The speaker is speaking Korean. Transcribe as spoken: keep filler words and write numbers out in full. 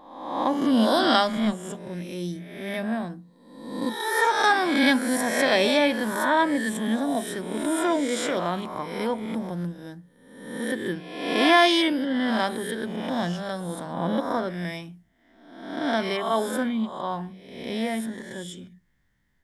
아, 그럼 난 그냥 무조건 A. 왜냐면 사람은 그냥 그 자체가 에이아이든 사람이든 전혀 상관없이 고통스러운 게 싫어. 나니까 내가 고통받는 거면. 어쨌든 에이아이면 나한테 어쨌든 고통 안 준다는 거잖아. 완벽하다며. 난 내가 우선이니까 에이아이 선택하지.